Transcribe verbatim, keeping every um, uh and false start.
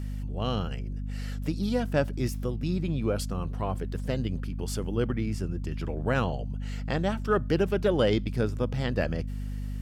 line. The E F F is the leading U S nonprofit defending people's civil liberties in the digital realm, and after a bit of a delay because of the pandemic,